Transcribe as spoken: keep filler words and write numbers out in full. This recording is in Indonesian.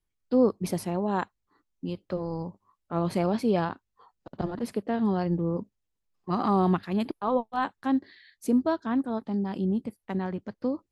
tuh bisa sewa gitu. Kalau sewa sih ya otomatis kita ngeluarin dulu. Heeh, makanya itu bawa kan simple kan kalau tenda ini tenda lipat tuh.